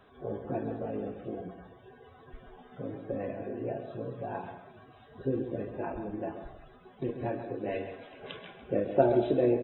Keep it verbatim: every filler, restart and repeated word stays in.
โอกันอบายภูมิตั้งแต่อริยโสดาขึ้นไปตามลำดับที่ท่านแสดงแต่ตามแสดง